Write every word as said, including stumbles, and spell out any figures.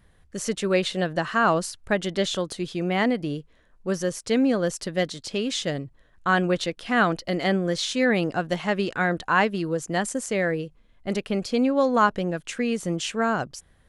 The situation of the house, prejudicial to humanity, was a stimulus to vegetation, on which account an endless shearing of the heavy-armed ivy was necessary, and a continual lopping of trees and shrubs.